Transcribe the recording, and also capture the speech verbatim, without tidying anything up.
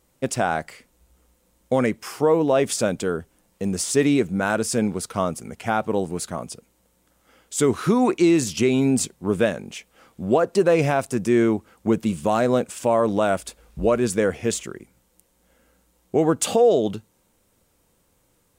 attack on a pro-life center in the city of Madison, Wisconsin, the capital of Wisconsin. So who is Jane's Revenge? What do they have to do with the violent far left? What is their history? Well, we're told